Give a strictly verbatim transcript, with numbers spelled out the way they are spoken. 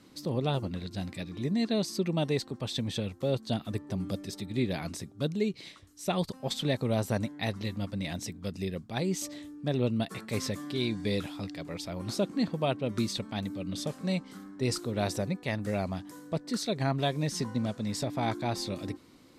कस्तो होला भनेर जानकारी लिने र सुरुमा देशको पश्चिमी सहर जहाँ अधिकतम बत्तीस डिग्री र आंशिक बदली, साउथ अस्ट्रेलियाको राजधानी एडिलेडमा पनि आंशिक बदली र बाइस, मेलबर्नमा एक्काइस केही बेर हल्का वर्षा हुन सक्ने, होबार्टमा बीस र पानी पर्न सक्ने, देशको राजधानी क्यानबरामा पच्चीस र घाम लाग्ने, सिडनीमा पनि सफा आकाश र अधिक